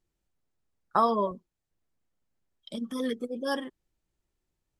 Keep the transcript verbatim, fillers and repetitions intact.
اه، انت اللي تقدر.